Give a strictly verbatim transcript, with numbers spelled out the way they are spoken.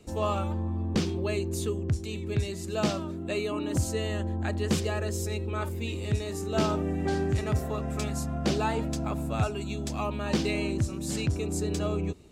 far. I'm way too deep in his love. Lay on the sand, I just gotta sink my feet in his love. In the footprints of life, I'll follow you all my days. I'm seeking to know you